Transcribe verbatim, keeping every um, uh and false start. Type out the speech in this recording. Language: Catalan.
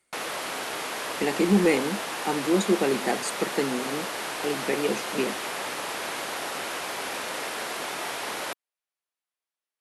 En aquell moment, ambdues localitats pertanyien a l'Imperi Austríac.